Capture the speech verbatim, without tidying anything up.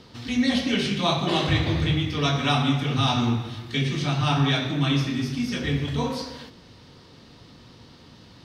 Primește-l și tu acum precum primitul la grabnic harul, căci ușa harului acum este deschisă pentru toți